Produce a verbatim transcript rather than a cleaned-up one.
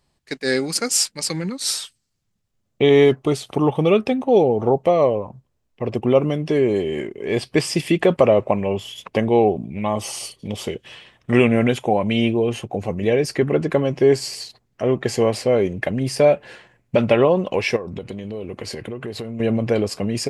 que te usas, más o menos? Eh, pues por lo general tengo ropa particularmente específica para cuando s- tengo unas, no sé, reuniones con amigos o con familiares, que prácticamente es algo que se basa en camisa, pantalón o short, dependiendo de lo que sea. Creo que soy muy amante de las camisas.